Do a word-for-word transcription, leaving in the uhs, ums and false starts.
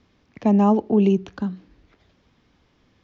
канал улитка